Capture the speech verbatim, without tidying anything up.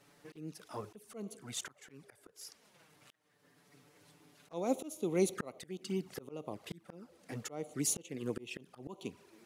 our different restructuring efforts. Our efforts to raise productivity, develop our people, and drive research and innovation are working.